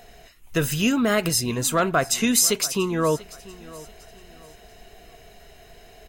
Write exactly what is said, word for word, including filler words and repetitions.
The View magazine is run by two sixteen-year-old